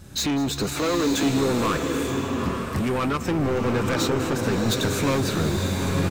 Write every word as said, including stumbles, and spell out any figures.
seems to flow into your life. You are nothing more than a vessel for things to flow through.